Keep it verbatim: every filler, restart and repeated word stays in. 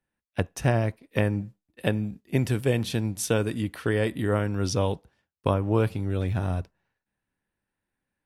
attack and and intervention so that you create your own result by working really hard.